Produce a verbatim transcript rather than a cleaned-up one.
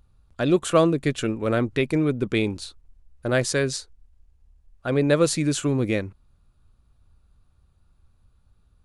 I looks round the kitchen when I'm taken with the pains, and I says, I may never see this room again.